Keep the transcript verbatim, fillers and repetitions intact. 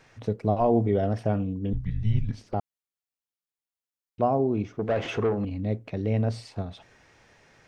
بتطلعوا بيبقى مثلا من بالليل الساعة، يطلعوا يشوفوا بقى الشروق من هناك. كان ليا ناس